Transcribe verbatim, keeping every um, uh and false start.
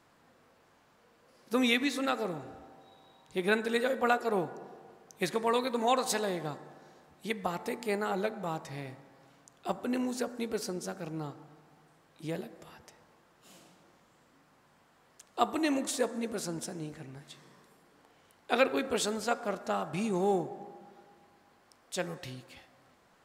तुम ये भी सुना करो, ये ग्रंथ ले जाओ पढ़ा करो, इसको पढ़ोगे तुम और अच्छा लगेगा। ये बातें कहना अलग बात है, अपने मुंह से अपनी प्रशंसा करना ये अलग बात है। अपने मुख से अपनी प्रशंसा नहीं करना चाहिए। अगर कोई प्रशंसा करता भी हो चलो ठीक है,